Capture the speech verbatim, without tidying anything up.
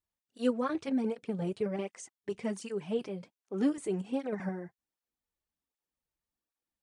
You want to manipulate your ex because you hated losing him or her.